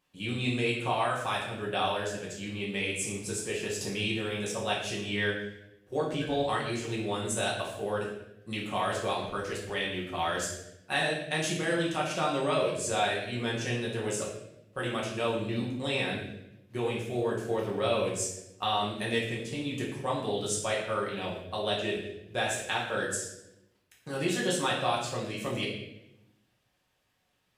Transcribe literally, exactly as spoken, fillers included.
Union-made car, five hundred dollars. If it's union-made, seems suspicious to me during this election year. Poor people aren't usually ones that afford new cars, go out and purchase brand new cars. And, and she barely touched on the roads. Uh, you mentioned that there was a, pretty much no new plan going forward for the roads. Um, and they've continued to crumble despite her, you know, alleged best efforts. Now, these are just my thoughts from the from the